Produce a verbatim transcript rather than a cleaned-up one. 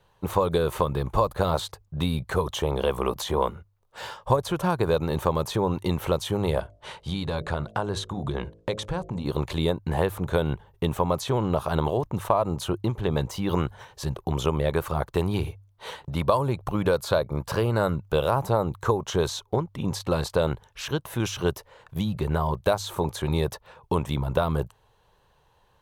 Folge von dem Podcast Die Coaching-Revolution. Heutzutage werden Informationen inflationär. Jeder kann alles googeln. Experten, die ihren Klienten helfen können, Informationen nach einem roten Faden zu implementieren, sind umso mehr gefragt denn je. Die Baulig-Brüder zeigen Trainern, Beratern, Coaches und Dienstleistern Schritt für Schritt, wie genau das funktioniert und wie man damit